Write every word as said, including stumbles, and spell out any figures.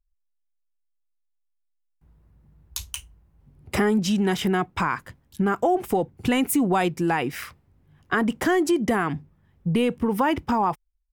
Kainji National Park na home for plenty wildlife, and the Kainji Dam dey provide power